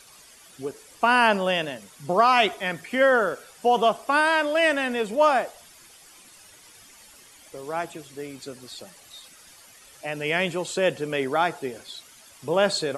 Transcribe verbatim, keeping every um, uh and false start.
with fine linen, bright and pure. For the fine linen is what? The righteous deeds of the saints. And the angel said to me, write this, blessed